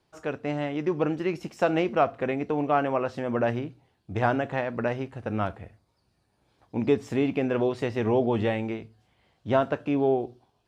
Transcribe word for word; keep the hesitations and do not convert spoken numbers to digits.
करते हैं, यदि वो ब्रह्मचर्य की शिक्षा नहीं प्राप्त करेंगे तो उनका आने वाला समय बड़ा ही भयानक है, बड़ा ही खतरनाक है। उनके शरीर के अंदर बहुत से ऐसे रोग हो जाएंगे, यहाँ तक कि वो